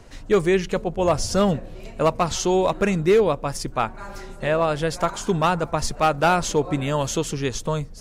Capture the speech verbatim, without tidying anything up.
E eu vejo que a população, ela passou, aprendeu a participar. Ela já está acostumada a participar, dar a sua opinião, as suas sugestões.